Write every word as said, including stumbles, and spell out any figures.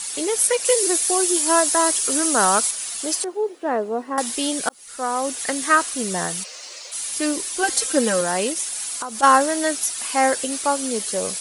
In a second before he heard that remark, Mister Hoopdriver had been a proud and happy man. To particularize, a baronet's hair incognito,